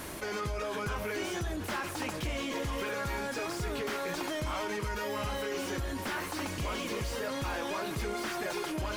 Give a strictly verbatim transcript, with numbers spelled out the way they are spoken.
All over the place. I feel intoxicated. Feeling intoxicated. I don't even know where I'm facing. One two step, I one two step, one